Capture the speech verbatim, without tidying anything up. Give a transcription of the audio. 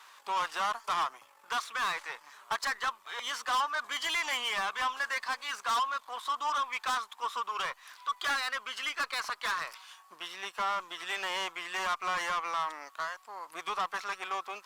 दो हजार दस में दस में आए थे। अच्छा, जब इस गांव में बिजली नहीं है, अभी हमने देखा कि इस गांव में कोसों दूर विकास कोसों दूर है, तो क्या यानी बिजली का कैसा क्या है? बिजली का बिजली नाही, बिजली आपला हे आपला काय तो विद्युत ऑफिसला गेलो होतो,